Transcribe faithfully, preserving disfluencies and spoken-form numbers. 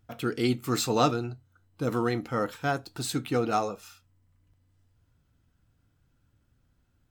chapter eight, verse eleven, Devarim Perek Het, Pasuk Yod Aleph.